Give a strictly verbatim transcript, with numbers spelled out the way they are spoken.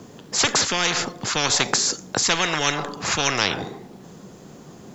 six five four six seven one four nine.